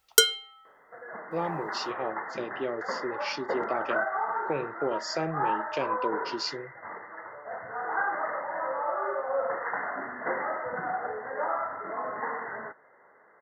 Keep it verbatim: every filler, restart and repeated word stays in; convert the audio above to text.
拉姆齐号在第二次世界大战共获三枚战斗之星。